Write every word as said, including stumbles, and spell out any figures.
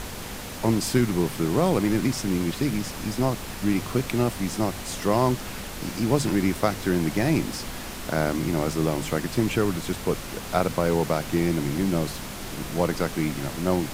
unsuitable for the role. I mean, at least in the English league, he's, he's not really quick enough, he's not strong, he wasn't really a factor in the games, um, you know, as a lone striker. Tim Sherwood has just put Adebayor back in. I mean, who knows what exactly, you know, no